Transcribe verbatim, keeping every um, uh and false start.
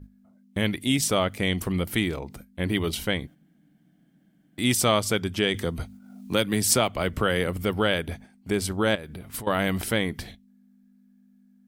And Esau came from the field, and he was faint. Esau said to Jacob, Let me sup, I pray, of the red, this red, for I am faint.